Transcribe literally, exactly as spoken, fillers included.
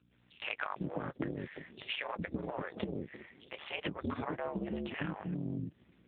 take off work to show up in court. They say that Ricardo is a town